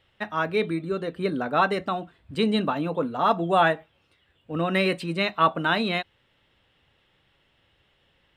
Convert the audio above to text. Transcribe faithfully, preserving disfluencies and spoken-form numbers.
आगे वीडियो देखिए लगा देता हूँ। जिन जिन भाइयों को लाभ हुआ है उन्होंने ये चीज़ें अपनाई हैं।